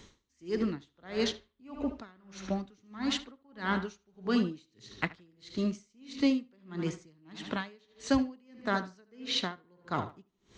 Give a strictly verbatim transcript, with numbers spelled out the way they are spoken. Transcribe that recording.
cedo nas praias e ocuparam os pontos mais procurados por banhistas. Aqueles que insistem em permanecer nas praias são orientados a deixar o local.